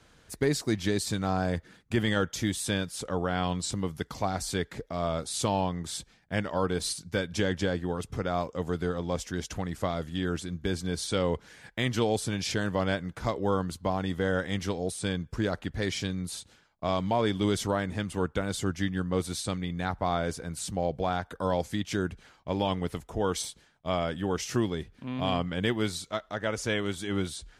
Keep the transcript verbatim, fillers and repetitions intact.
It's basically Jason and I giving our two cents around some of the classic uh, songs and artists that Jag Jaguars put out over their illustrious twenty-five years in business. So Angel Olsen and Sharon Von Etten, Cutworms, Bon Iver, Angel Olsen, Preoccupations, uh, Molly Lewis, Ryan Hemsworth, Dinosaur Junior, Moses Sumney, Nap Eyes, and Small Black are all featured, along with, of course, uh, yours truly. Mm. Um, and it was, I, I got to say, it was, it was